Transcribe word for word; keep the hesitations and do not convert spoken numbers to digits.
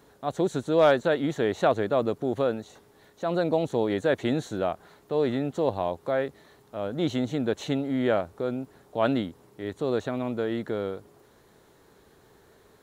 那除此之外，在雨水下水道的部分，乡镇公所也在平时啊，都已经做好该呃例行性的清淤啊跟管理，也做了相当的一个